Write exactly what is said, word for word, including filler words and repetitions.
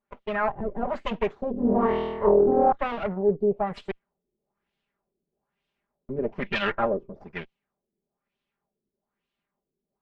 You know, I, I just think that keeping one of your defense. I'm going to keep in. Alice wants to give.